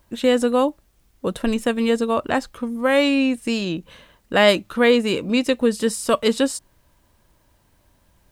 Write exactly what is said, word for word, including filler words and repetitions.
years ago or twenty-seven years ago. That's crazy. Like crazy. Music was just so, it's just